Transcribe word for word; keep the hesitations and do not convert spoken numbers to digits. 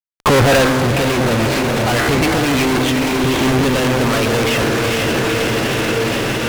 Coherent algorithms are typically used to implement the migration.